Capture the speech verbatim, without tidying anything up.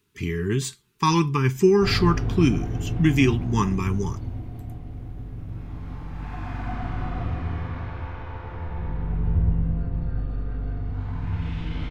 appears, followed by four short clues, revealed one by one.